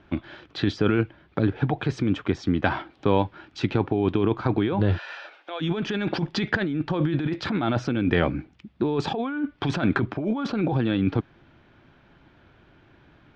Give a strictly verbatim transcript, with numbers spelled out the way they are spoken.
질서를 빨리 회복했으면 좋겠습니다. 또 지켜보도록 하고요. 네. 어, 이번 주에는 굵직한 인터뷰들이 참 많았었는데요. 또 서울, 부산 그 보궐선거 관련 인터뷰